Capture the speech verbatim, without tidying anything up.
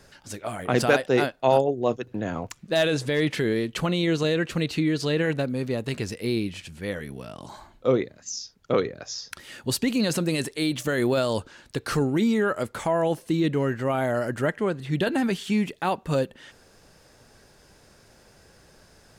I was like, all right. I so bet I, they I, all love it now. That is very true. twenty years later, twenty-two years later, that movie I think has aged very well. Oh, yes. Oh, yes. Well, speaking of something that's aged very well, the career of Carl Theodor Dreyer, a director who doesn't have a huge output,